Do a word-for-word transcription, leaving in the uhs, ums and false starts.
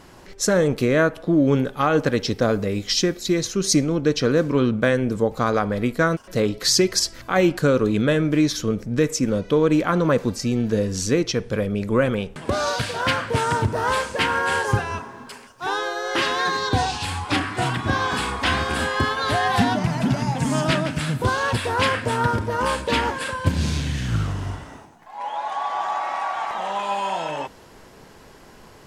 S-a încheiat cu un alt recital de excepție susținut de celebrul band vocal american Take Six, ai cărui membri sunt deținătorii a numai puțin de zece premii Grammy.